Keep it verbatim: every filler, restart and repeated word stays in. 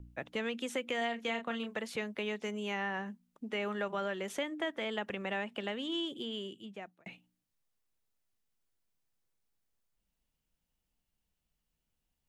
Yo me quise quedar ya con la impresión que yo tenía de un lobo adolescente de la primera vez que la vi y, y ya pues.